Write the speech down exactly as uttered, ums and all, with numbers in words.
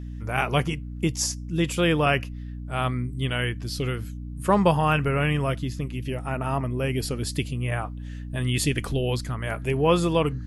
that. Like, it, it's literally like, um, you know, the sort of from behind, but only like you think if you're an arm and leg are sort of sticking out and you see the claws come out. There was a lot of